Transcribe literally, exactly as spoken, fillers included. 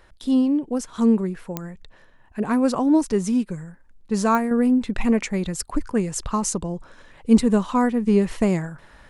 Keen was hungry for it, and I was almost as eager, desiring to penetrate as quickly as possible into the heart of the affair,